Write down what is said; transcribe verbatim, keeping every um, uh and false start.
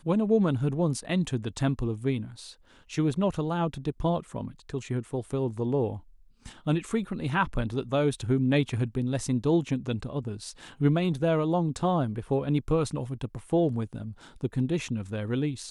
When a woman had once entered the temple of Venus, she was not allowed to depart from it till she had fulfilled the law, and it frequently happened that those to whom nature had been less indulgent than to others remained there a long time before any person offered to perform with them the condition of their release.